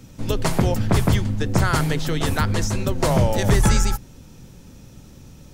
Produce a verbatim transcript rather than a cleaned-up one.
looking for. Give you the time, make sure you're not missing the road. If it's easy